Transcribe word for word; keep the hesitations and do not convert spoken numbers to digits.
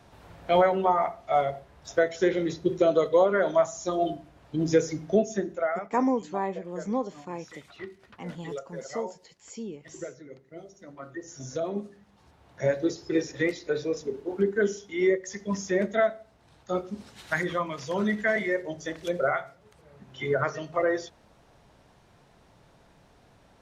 Então, é uma, uh, espero que estejam me escutando agora, é uma ação, vamos dizer assim, concentrada. The camel driver was not a fighter, and he had consulted with seers. Brasil e França é uma decisão é, dos presidentes das duas repúblicas e é que se concentra tanto na região amazônica, e é bom sempre lembrar que a razão para isso